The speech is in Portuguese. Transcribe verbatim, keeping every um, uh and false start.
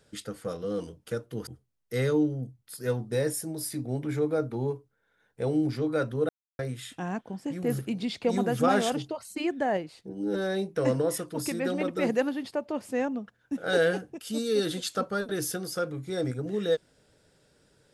está falando que a torcida é o, é o décimo segundo jogador. É um jogador a mais. Ah, com E o, certeza. E diz que é e uma o das maiores Vasco. torcidas. É, então, a nossa Porque torcida é mesmo uma ele das. perdendo, a gente está torcendo. É, que a gente está parecendo, sabe o quê, amiga? Mulher.